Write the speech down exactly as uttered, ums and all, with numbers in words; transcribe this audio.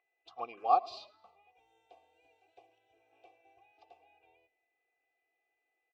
twenty watts.